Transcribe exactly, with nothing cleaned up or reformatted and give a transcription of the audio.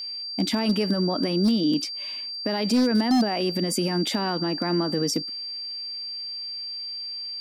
and try and give them what they need. But I do remember, even as a young child, my grandmother was a